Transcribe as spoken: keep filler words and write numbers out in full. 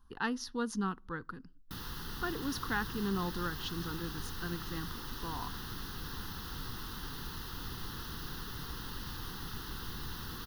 The ice was not broken, but it was cracking in all directions under this unexampled thaw.